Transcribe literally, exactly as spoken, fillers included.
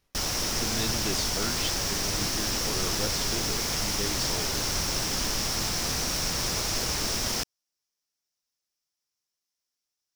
Tremendous first, and the leaders were arrested a few days later.